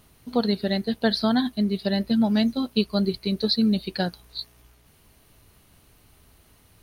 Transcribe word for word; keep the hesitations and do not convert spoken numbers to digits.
por diferentes personas en diferentes momentos y con distintos significados.